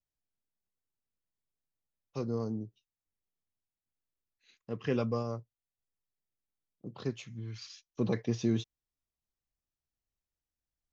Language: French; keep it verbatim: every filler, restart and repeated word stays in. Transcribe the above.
Pas deux heures et demie. Après, là-bas, après, tu faudra que tu essaies aussi.